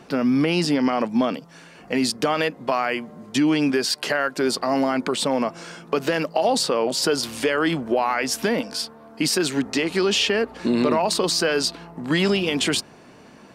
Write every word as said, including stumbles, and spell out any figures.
an amazing amount of money. And he's done it by doing this character, this online persona, but then also says very wise things. He says ridiculous shit, mm-hmm. but also says really interesting